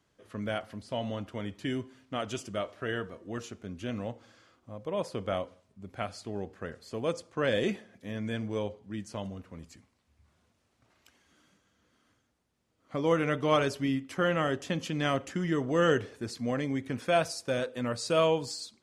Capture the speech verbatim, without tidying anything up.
from that, from Psalm one twenty-two, not just about prayer, but worship in general, uh, but also about the pastoral prayer. So let's pray, and then we'll read Psalm one twenty-two. Our Lord and our God, as we turn our attention now to your word this morning, we confess that in ourselves